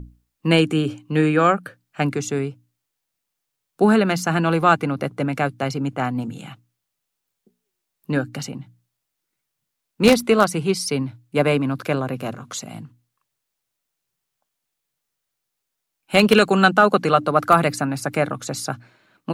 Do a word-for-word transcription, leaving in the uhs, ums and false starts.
Neiti New York, hän kysyi. Puhelimessa hän oli vaatinut, ettemme käyttäisi mitään nimiä. Nyökkäsin. Mies tilasi hissin ja vei minut kellarikerrokseen. Henkilökunnan taukotilat ovat kahdeksannessa kerroksessa,